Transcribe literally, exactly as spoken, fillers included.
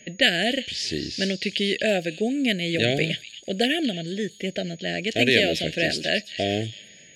där. Precis. Men de tycker ju övergången är jobbig. Ja. Och där hamnar man lite i ett annat läge, ja, tänker jag som faktiskt. Förälder. Ja.